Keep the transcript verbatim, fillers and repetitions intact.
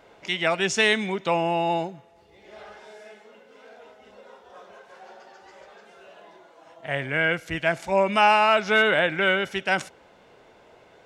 Qui gardait ses moutons. Elle fit un fromage, elle fit un fromage.